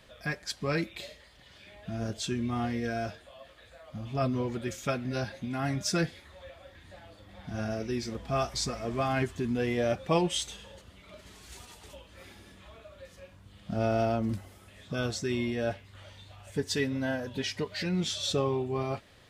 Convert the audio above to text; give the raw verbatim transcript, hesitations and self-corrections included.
X-Brake uh, to my uh, Land Rover Defender ninety. Uh, these are the parts that arrived in the uh, post. Um, there's the uh, fitting uh, destructions. So uh,